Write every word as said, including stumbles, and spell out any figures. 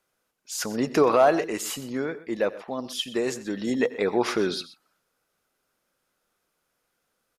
Son littoral est sinueux et la pointe sud-est de l'île est rocheuse.